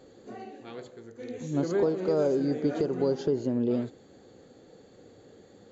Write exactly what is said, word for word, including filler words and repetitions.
насколько юпитер больше земли?